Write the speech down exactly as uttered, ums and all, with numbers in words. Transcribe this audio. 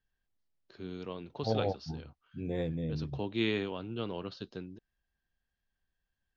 그런 코스가 어, 있었어요. 그래서 네네네. 거기에 완전 어렸을 때인데